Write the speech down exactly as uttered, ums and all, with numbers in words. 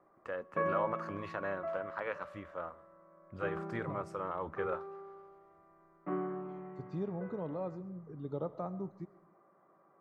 ت- ت- اللي هو ما تخلينيش انام، فاهم؟ حاجه خفيفه زي فطير مثلا او كده. كتير ممكن والله العظيم اللي جربت عنده كتير.